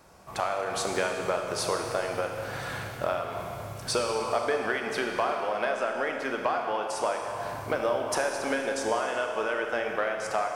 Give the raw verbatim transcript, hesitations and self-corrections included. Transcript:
Tyler and some guys about this sort of thing, but um, so I've been reading through the Bible, and as I'm reading through the Bible, it's like, man, the Old Testament, it's lining up with everything Brad's talking